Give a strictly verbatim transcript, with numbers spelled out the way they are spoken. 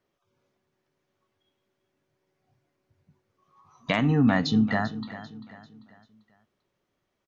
Can you imagine that?